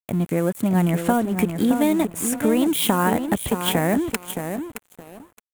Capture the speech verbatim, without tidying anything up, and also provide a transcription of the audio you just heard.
And if you're listening on your phone, you could even screenshot a picture